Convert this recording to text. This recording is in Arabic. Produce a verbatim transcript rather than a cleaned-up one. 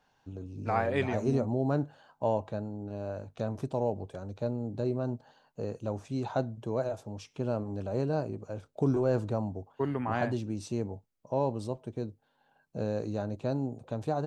ال- العائلي العائلي عموما. عموما. اه كان آه، كان في ترابط، يعني كان دايما آه، لو في حد واقع في مشكلة من العيلة يبقى الكل واقف جنبه، كله معاه. محدش بيسيبه. اه بالظبط كده. آه، يعني كان كان في عادات